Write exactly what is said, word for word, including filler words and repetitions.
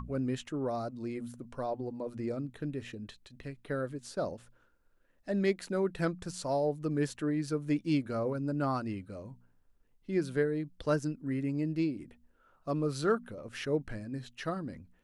when Mister Rod leaves the problem of the unconditioned to take care of itself, and makes no attempt to solve the mysteries of the ego and the non-ego, he is very pleasant reading indeed. A mazurka of Chopin is charming,